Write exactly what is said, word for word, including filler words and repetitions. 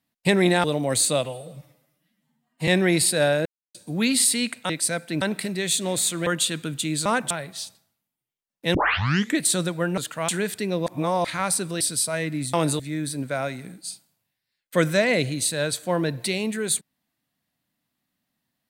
Henry now a little more subtle. Henry says, we seek accepting unconditional surrendership of Jesus Christ. And we work it so that we're not drifting along all passively society's views and values. For they, he says, form a dangerous